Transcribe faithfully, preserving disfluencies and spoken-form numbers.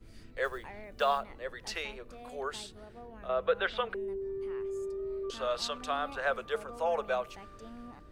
every dot and every T, of course. Uh, but there's some uh, sometimes that have a different thought about you.